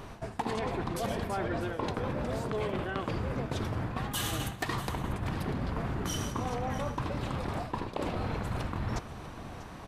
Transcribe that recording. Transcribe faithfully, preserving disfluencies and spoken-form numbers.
The extra combustion fibers there, slowing it down.